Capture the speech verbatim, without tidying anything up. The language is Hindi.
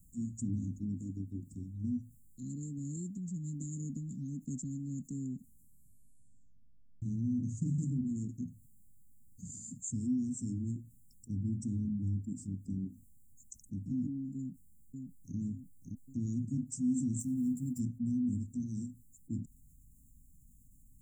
आप चला आके बता दो करके है ना। अरे भाई तुम समझदार हो, तुम हाल पहचान जाते हो। हाँ सही है सही है। अभी चलो मैं पूछ लेता हूँ तो कुछ चीज ऐसी है जो जितना बढ़ता है